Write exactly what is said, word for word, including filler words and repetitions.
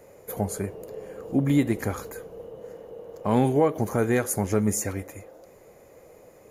Français. Oublier Descartes. Un endroit qu'on traverse sans jamais s'y arrêter.